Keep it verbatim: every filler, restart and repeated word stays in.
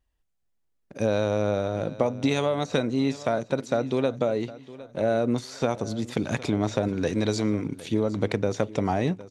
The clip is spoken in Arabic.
أه بقضيها بقى مثلا ايه ساعة تلات ساعات دولت بقى ايه. أه نص ساعة تظبيط في الأكل مثلا، لأن لازم في وجبة كده ثابتة معايا.